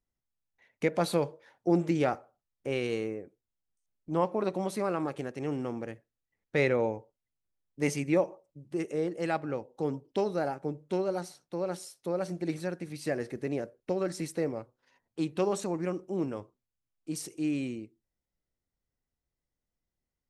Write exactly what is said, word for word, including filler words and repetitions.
¿Qué pasó? Un día, eh, no me acuerdo cómo se llama la máquina, tenía un nombre, pero decidió, de- él, él habló con toda la, con todas las, todas las, todas las inteligencias artificiales que tenía, todo el sistema, y todos se volvieron uno. Y, s- y